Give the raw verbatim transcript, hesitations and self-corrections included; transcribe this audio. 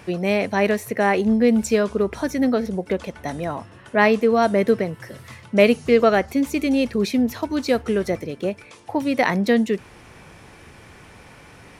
인해 바이러스가 인근 지역으로 퍼지는 것을 목격했다며 라이드와 메도뱅크, 메릭빌과 같은 시드니 도심 서부 지역 근로자들에게 코비드 안전조